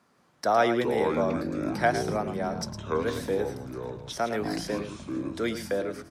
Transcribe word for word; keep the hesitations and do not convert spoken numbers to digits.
Dau wynebog, cellraniad, ruffydd, llanuwchllyn, dwyffurf.